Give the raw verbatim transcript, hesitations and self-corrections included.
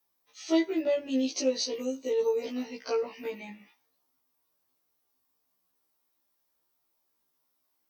Fue el primer ministro de Salud del gobierno de Carlos Menem.